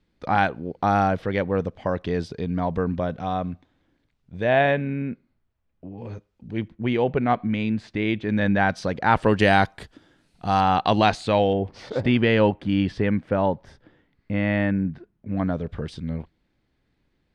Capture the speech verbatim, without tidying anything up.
I I forget where the park is in Melbourne, but um, then we we open up main stage, and then that's like Afrojack, uh, Alesso, Steve Aoki, Sam Felt, and one other person.